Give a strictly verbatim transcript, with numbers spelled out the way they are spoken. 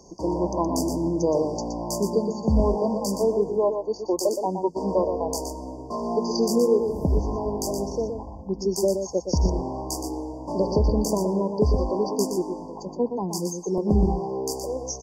People who come and enjoy it. You can see more than one hundred reviews of this hotel on booking dot com. Its review rating is nine point seven, which is very exceptional. The check-in time of this hotel is two p m The check-out time is eleven a m